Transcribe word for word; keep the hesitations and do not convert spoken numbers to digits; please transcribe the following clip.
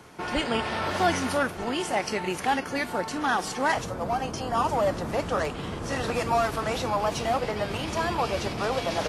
Completely. Looks like some sort of police activity's kind of cleared for a two-mile stretch from the one eighteen all the way up to Victory. As soon as we get more information, we'll let you know. But in the meantime, we'll get you through with another